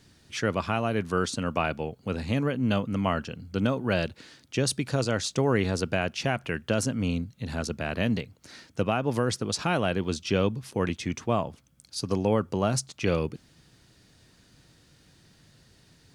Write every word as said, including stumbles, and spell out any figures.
Picture of a highlighted verse in her Bible with a handwritten note in the margin. The note read, "Just because our story has a bad chapter doesn't mean it has a bad ending." The Bible verse that was highlighted was Job forty-two twelve. So the Lord blessed Job